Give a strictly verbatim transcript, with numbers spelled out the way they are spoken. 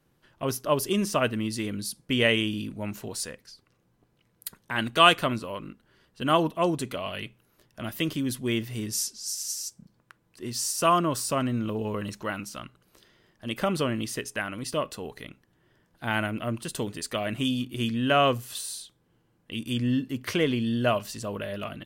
I was I was inside the museum's B A one forty-six, and a guy comes on. It's an old older guy, and I think he was with his his son or son-in-law and his grandson. And he comes on and he sits down and we start talking. And I'm I'm just talking to this guy, and he he loves he he, he clearly loves his old airline.